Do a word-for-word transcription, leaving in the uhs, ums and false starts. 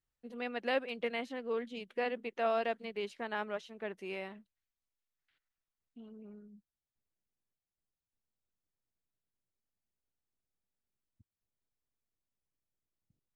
में मतलब international gold जीतकर पिता और अपने देश का नाम रोशन करती है। हम्म।